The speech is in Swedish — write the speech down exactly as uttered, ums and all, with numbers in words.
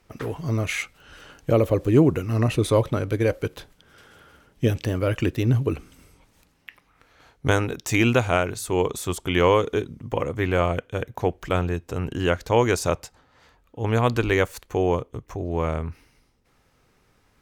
då, annars, i alla fall på jorden, annars så saknar jag begreppet egentligen verkligt innehåll. Men till det här så, så skulle jag bara vilja koppla en liten iakttagelse att om jag hade levt på, på